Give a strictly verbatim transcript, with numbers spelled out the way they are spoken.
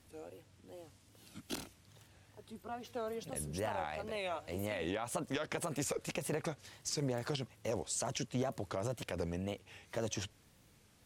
Teorije? Ne ja. A ti praviš teorije što sam šta rekla? Ne ja. Ne, ja sad, ja kad sam ti, ti kad si rekla, sve mi ja kažem, evo, sad ću ti ja pokazati kada me ne, kada ću